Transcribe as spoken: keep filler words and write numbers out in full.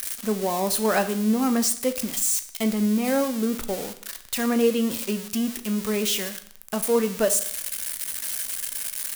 The walls were of enormous thickness, and a narrow loophole, terminating a deep embrasure, afforded but